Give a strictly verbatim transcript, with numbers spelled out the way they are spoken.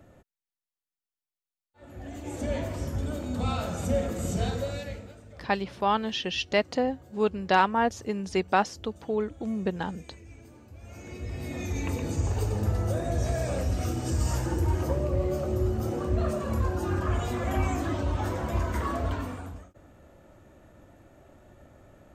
Kalifornische Städte wurden damals in Sebastopol umbenannt.